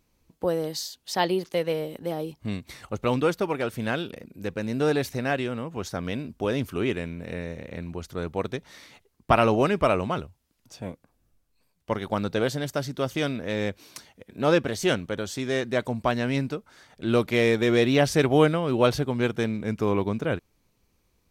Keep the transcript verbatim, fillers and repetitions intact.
puedes salirte de, de ahí. Hmm. Os pregunto esto porque al final, dependiendo del escenario, ¿no? Pues también puede influir en, eh, en vuestro deporte, para lo bueno y para lo malo. Sí. Porque cuando te ves en esta situación, eh, no de presión, pero sí de, de acompañamiento, lo que debería ser bueno igual se convierte en, en todo lo contrario.